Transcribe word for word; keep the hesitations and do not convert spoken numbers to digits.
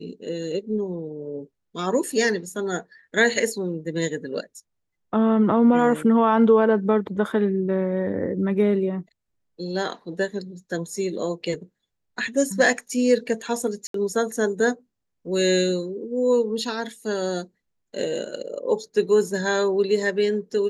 آه، ابنه معروف يعني، بس انا رايح اسمه من دماغي دلوقتي. اه، من اول مرة اعرف آه، ان هو عنده ولد برضو داخل ال- المجال يعني. لا داخل في التمثيل اه كده. احداث بقى كتير كانت حصلت في المسلسل ده، و... ومش عارفة، آه، اخت جوزها وليها بنت،